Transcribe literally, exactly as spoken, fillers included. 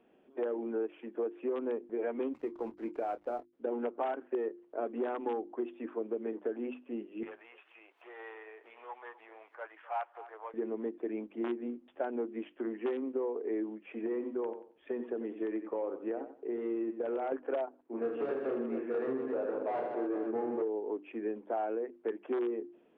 È una situazione veramente complicata. Da una parte abbiamo questi fondamentalisti jihadisti che in nome di un califato che vogliono mettere in piedi stanno distruggendo e uccidendo senza misericordia, e dall'altra una certa indifferenza da parte del mondo occidentale, perché